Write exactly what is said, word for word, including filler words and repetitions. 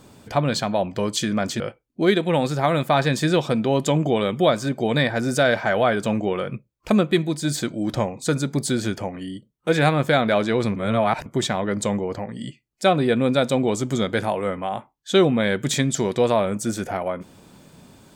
他们的想法我们都其实蛮清楚的。唯一的不同是台湾人发现其实有很多中国人，不管是国内还是在海外的中国人，他们并不支持武统，甚至不支持统一，而且他们非常了解为什么人家不想要跟中国统一。这样的言论在中国是不准被讨论的吗？所以我们也不清楚有多少人支持台湾。